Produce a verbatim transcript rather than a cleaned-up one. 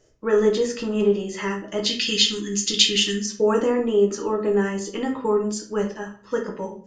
Religious communities have educational institutions for their needs organized in accordance with applicable